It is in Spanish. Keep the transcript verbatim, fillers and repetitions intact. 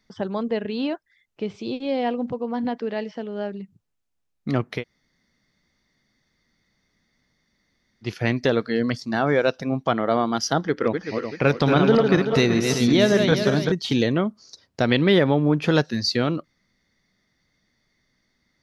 salmón de río, que sí es algo un poco más natural y saludable. Ok, diferente a lo que yo imaginaba y ahora tengo un panorama más amplio, pero retomando lo que te decía del restaurante chileno, también me llamó mucho la atención